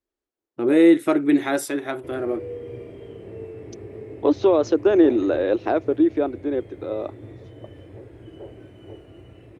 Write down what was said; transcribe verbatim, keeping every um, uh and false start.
طب ايه الفرق بين الحياه الصعيديه والحياه في القاهره بقى؟ بص، هو صدقني ال- الحياة في الريف يعني الدنيا بتبقى